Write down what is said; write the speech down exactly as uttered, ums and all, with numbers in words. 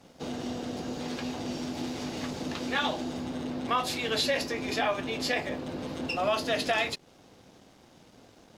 Nou, maat vierenzestig, je zou het niet zeggen, maar was destijds